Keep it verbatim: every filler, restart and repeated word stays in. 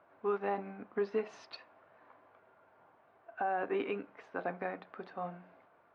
will then resist uh, the inks that I'm going to put on.